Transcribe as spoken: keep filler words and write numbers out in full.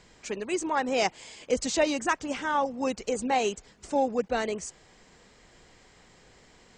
And the reason why I'm here is to show you exactly how wood is made for wood burning.